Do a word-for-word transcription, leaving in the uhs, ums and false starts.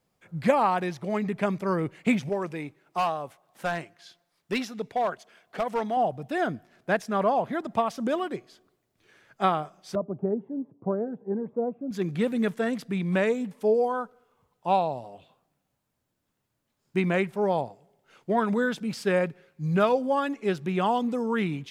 God is going to come through. He's worthy of thanks. These are the parts. Cover them all. But then, that's not all. Here are the possibilities. Uh, supplications, prayers, intercessions, and giving of thanks be made for all. Be made for all. Warren Wiersbe said, no one is beyond the reach